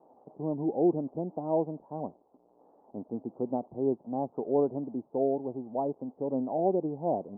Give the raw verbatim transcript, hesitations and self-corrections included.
to him who owed him ten thousand talents. And since he could not pay his master, ordered him to be sold with his wife and children and all that he had, and